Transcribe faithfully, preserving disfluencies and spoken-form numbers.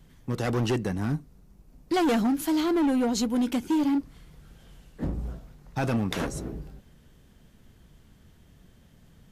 متعب جدا ها؟ لا يهم، فالعمل يعجبني كثيرا. هذا ممتاز.